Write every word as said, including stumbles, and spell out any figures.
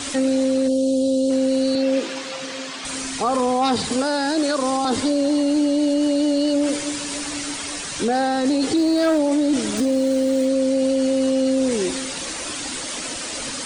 الرحمن الرحيم مالك يوم الدين